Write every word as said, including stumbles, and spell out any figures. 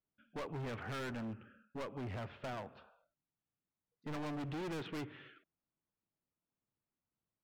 what we have heard and what we have felt. You know, when we do this, we